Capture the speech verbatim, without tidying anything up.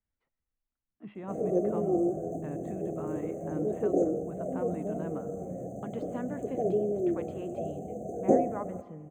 She asked me to come uh, to Dubai and help with a family dilemma. On December fifteenth, twenty eighteen, Mary Robinson